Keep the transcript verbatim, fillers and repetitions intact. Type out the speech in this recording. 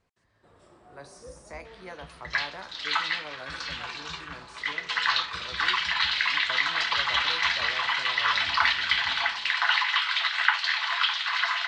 La séquia de Favara és una de les de majors dimensions, recorregut i perímetre de reg de l'Horta de València.